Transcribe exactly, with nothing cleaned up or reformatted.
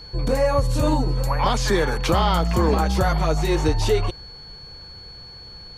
Bells too. My shit a drive through. My trap house is a chicken.